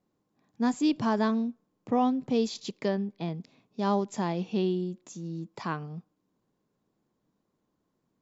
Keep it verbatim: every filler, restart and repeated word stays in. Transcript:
Nasi Padang prawn paste chicken and Yao Cai Hei Ji Tang